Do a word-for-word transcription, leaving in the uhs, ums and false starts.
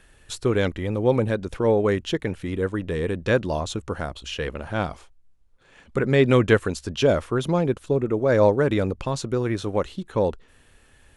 stood empty, and the woman had to throw away chicken feed every day at a dead loss of perhaps a shave and a half. But it made no difference to Jeff, for his mind had floated away already on the possibilities of what he called